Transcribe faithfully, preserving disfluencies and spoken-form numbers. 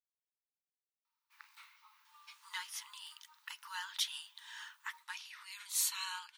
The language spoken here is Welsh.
Wnaethon ni ei gweld hi ac mae hi wir yn sâl